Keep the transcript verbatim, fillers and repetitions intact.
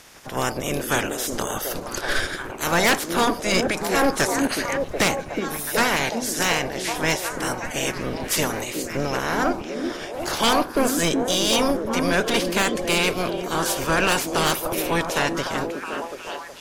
worden in Wöllersdorf. Aber jetzt kommt die bekannte Sache, denn weil seine Schwestern eben Zionisten waren, konnten sie ihm die Möglichkeit geben, aus Wöllersdorf frühzeitig